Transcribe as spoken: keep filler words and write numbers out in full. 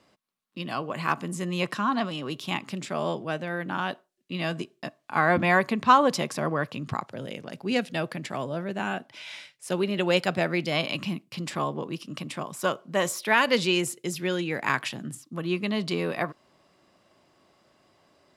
you know, what happens in the economy. We can't control whether or not, you know, the, our American politics are working properly. Like, we have no control over that. So we need to wake up every day and can control what we can control. So the strategies is really your actions. What are you going to do every